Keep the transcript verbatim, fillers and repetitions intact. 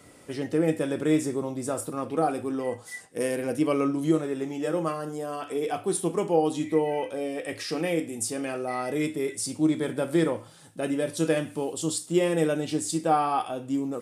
recentemente alle prese con un disastro naturale, quello eh, relativo all'alluvione dell'Emilia-Romagna, e a questo proposito eh, ActionAid, insieme alla rete Sicuri per Davvero, da diverso tempo sostiene la necessità di un